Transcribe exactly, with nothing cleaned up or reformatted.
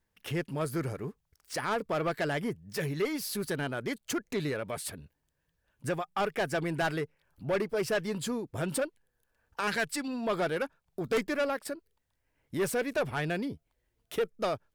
खेत मजदुरहरू चाडपर्वका लागि जहिल्यै सूचना नदिई छुट्टी लिएर बस्छन्। जब अर्का जमिनदारले बढी पैसा दिन्छु भन्छन्, आँखा चिम्म गरेर उतैतिर लाग्छन्। यसरी त भएन नि, खेत त